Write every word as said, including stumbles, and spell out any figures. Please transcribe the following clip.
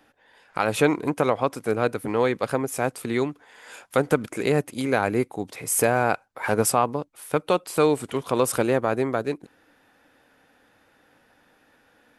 علشان انت لو حاطط الهدف ان هو يبقى خمس ساعات في اليوم، فانت بتلاقيها تقيلة عليك وبتحسها حاجة صعبة، فبتقعد تسوف وتقول خلاص خليها بعدين بعدين.